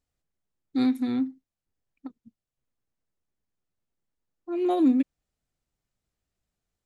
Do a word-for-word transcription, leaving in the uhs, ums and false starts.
Hı hı. Anladım.